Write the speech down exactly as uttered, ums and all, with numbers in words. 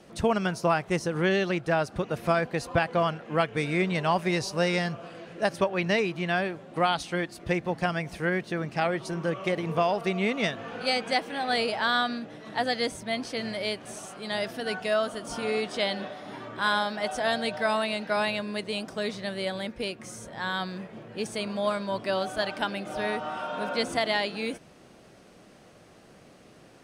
Tournaments like this, it really does put the focus back on rugby union, obviously, and that's what we need, you know, grassroots people coming through to encourage them to get involved in union. Yeah, definitely. Um, as I just mentioned, it's, you know, for the girls it's huge, and um, it's only growing and growing, and with the inclusion of the Olympics, um, you see more and more girls that are coming through. We've just had our youth